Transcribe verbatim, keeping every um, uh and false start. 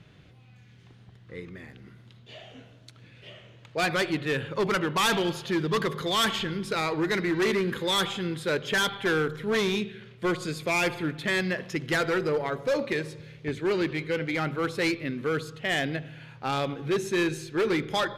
Amen. Well, I invite you to open up your Bibles to the book of Colossians. Uh, we're going to be reading Colossians uh, chapter three, verses five through ten together, though our focus is really be, going to be on verse eight and verse ten. Um, this is really part